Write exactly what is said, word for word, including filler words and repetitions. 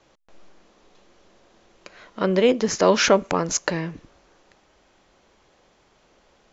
Андрей достал шампанское.